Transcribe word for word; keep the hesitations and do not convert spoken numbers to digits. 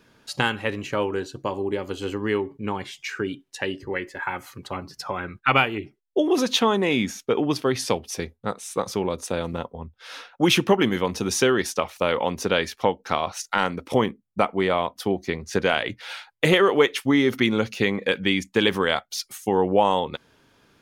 stand head and shoulders above all the others as a real nice treat takeaway to have from time to time. How about you? Always a Chinese, but always very salty. That's that's all I'd say on that one. We should probably move on to the serious stuff, though, on today's podcast and the point that we are talking today, here at which we have been looking at these delivery apps for a while now.